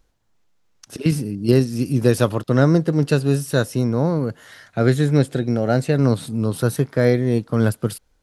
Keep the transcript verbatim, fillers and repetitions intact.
Sí, sí, y, es, y desafortunadamente muchas veces así, ¿no? A veces nuestra ignorancia nos, nos hace caer eh, con las personas